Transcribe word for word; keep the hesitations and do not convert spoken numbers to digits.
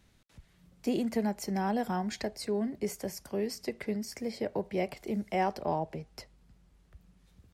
Die Internationale Raumstation ist das größte künstliche Objekt im Erdorbit.